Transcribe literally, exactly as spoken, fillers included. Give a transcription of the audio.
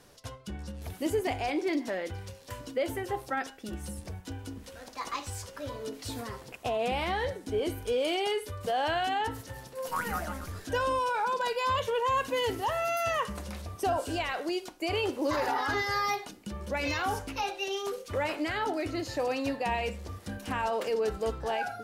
This is the engine hood. This is the front piece. The ice cream truck. And this is the door. Oh my gosh, what happened? Ah! So yeah, we didn't glue it on. Right now, right now we're just showing you guys how it would look like